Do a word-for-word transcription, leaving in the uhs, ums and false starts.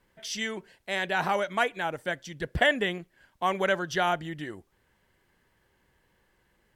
you and uh, how it might not affect you depending on whatever job you do.